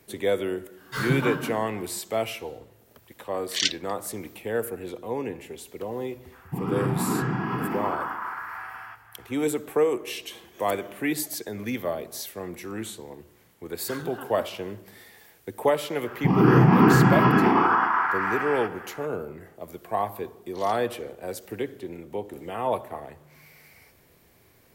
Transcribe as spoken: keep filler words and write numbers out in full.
together knew that John was special because he did not seem to care for his own interests, but only for those of God. He was approached by the priests and Levites from Jerusalem with a simple question, the question of a people who were expecting the literal return of the prophet Elijah, as predicted in the book of Malachi.